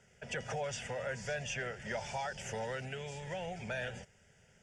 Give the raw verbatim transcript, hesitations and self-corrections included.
Set your course for adventure, your heart for a new romance.